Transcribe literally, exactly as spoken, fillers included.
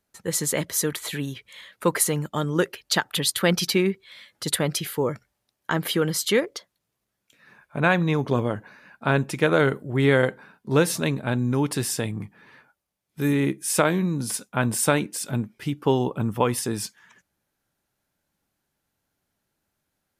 This is episode three, focusing on Luke chapters twenty-two to twenty-four. I'm Fiona Stewart. And I'm Neil Glover. And together we're listening and noticing the sounds and sights and people and voices